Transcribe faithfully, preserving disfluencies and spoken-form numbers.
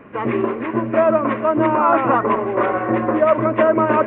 Não quero no canal.